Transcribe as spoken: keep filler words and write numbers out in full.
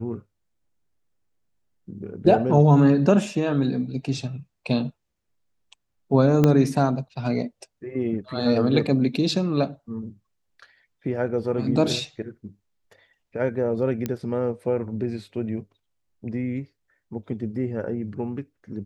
هو ب- لا، بيعمل. هو ما يقدرش يعمل ابلكيشن كامل. هو يقدر يساعدك في حاجات. في في حاجة يعمل لك ظهرت. ابلكيشن لا. مم. في حاجة ظهرت ما جديدة يقدرش. كده. في حاجة ظهرت جديدة اسمها فاير بيز ستوديو. دي ممكن تديها أي برومبت